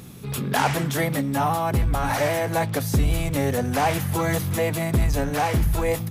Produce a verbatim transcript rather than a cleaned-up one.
I've been dreaming on in my head like I've seen it. A life worth living is a life with